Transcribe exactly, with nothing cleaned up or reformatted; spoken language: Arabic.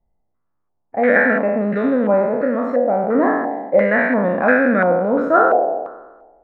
ايوه احنا من ضمن مميزات المصيف عندنا ان احنا من اول ما بنوصل